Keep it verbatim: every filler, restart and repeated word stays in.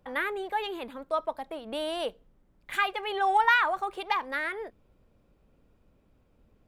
หน้านี้ก็ยังเห็นทำตัวปกติดีใครจะไม่รู้ล่ะว่าเขาคิดแบบนั้น